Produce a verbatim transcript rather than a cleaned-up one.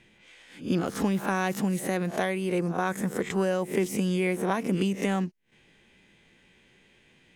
you know, twenty-five, twenty-seven, thirty. They've been boxing for twelve, fifteen years. If I can beat them,